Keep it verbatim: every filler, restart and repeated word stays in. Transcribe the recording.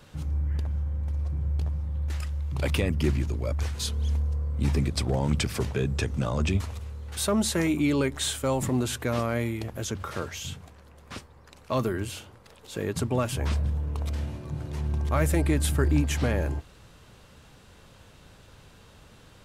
I can't give you the weapons. You think it's wrong to forbid technology? Some say Elex fell from the sky as a curse. Others say it's a blessing. I think it's for each man